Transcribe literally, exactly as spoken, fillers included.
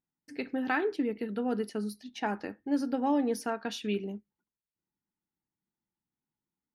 Українських мігрантів, яких доводиться зустрічати, незадоволені Саакашвілі.